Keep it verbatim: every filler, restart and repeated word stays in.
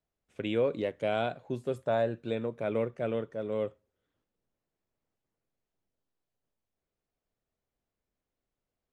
frío y acá justo está el pleno calor, calor, calor.